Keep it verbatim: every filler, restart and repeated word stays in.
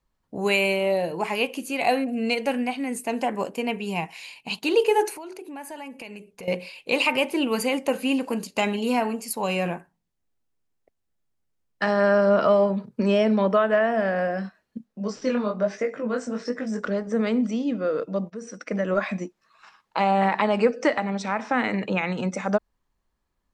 و... وحاجات كتير قوي بنقدر ان احنا نستمتع بوقتنا بيها. احكي لي كده، طفولتك مثلا كانت ايه الحاجات الوسائل الترفيه اللي كنت بتعمليها وانتي صغيرة؟ اه آه، يعني الموضوع ده آه، بصي لما بفتكره بس بفتكر ذكريات زمان دي ب- بتبسط كده لوحدي. آه انا جبت انا مش عارفه إن- يعني انت حضرتي